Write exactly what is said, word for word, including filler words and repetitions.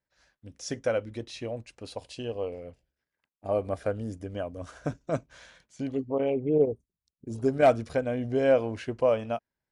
Mais tu sais que t'as la Bugatti Chiron que tu peux sortir. euh, Ah ouais, ma famille, ils se démerdent, hein. S'ils veulent voyager, euh, ils se démerdent, ils prennent un Uber ou je sais pas, il y en a.